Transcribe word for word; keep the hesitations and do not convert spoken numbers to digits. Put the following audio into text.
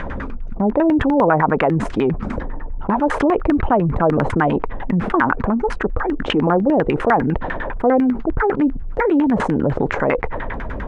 I'll go into all I have against you. I have a slight complaint I must make. In fact, I must reproach you, my worthy friend, for an apparently very innocent little trick.